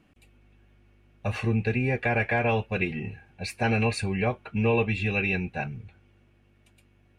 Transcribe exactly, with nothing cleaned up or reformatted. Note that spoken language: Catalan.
Afrontaria cara a cara el perill; estant en el seu lloc, no la vigilarien tant.